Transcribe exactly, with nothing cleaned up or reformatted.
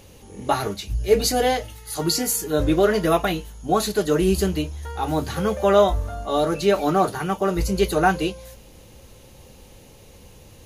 बाहरुछि। ए विषय रे सविशेष विवरणी देवा पई मो सहित जोड़ी हिचंती आम धान कल रो जे ओनर धान कल मेसिन जे चलांती